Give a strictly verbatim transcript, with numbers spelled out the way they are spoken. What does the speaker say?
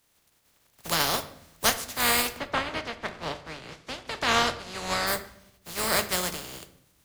Well, let's try to find a different goal for you. Think about your your ability